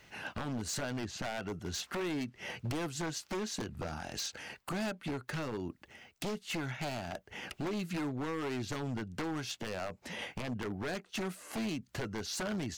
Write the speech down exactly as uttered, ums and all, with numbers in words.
on the sunny side of the street gives us this advice. Grab your coat, get your hat, leave your worries on the doorstep, and direct your feet to the sunny